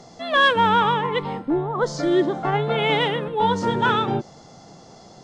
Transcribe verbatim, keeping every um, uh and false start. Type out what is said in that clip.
来来，我是海燕，我是狼。